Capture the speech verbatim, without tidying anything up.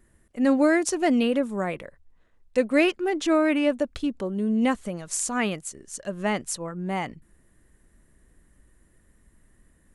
In the words of a native writer, the great majority of the people knew nothing of sciences, events, or men.